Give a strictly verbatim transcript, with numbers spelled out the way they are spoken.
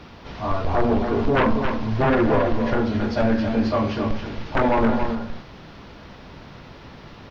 Uh, the home will perform very well in terms of its energy consumption. Homeowner